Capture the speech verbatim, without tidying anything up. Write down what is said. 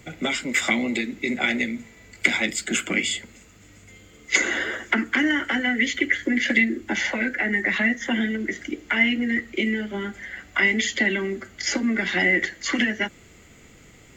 machen Frauen denn in einem Gehaltsgespräch? Am aller, allerwichtigsten für den Erfolg einer Gehaltsverhandlung ist die eigene innere Einstellung zum Gehalt, zu der Sache.